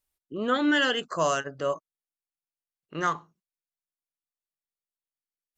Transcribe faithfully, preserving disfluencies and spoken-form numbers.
Non me lo ricordo. No.